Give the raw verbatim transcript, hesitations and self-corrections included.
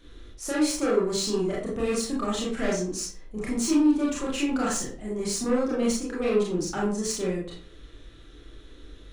So still was she that the birds forgot her presence, and continued their twittering gossip and their small domestic arrangements undisturbed.